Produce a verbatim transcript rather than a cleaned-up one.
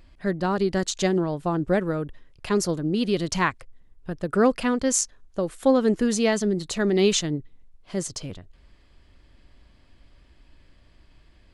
Her doughty Dutch general von Brederode counseled immediate attack, but the girl countess, though full of enthusiasm and determination, hesitated.